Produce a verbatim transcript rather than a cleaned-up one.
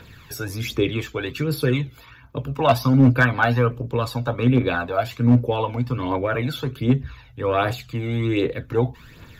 essas histerias coletivas, isso aí a população não cai mais, a população está bem ligada. Eu acho que não cola muito não. Agora isso aqui eu acho que é preocupante.